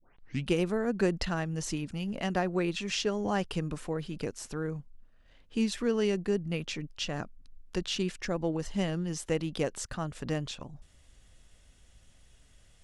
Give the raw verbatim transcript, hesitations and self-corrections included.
He gave her a good time this evening, and I wager she'll like him before he gets through. He's really a good-natured chap. The chief trouble with him is that he gets confidential.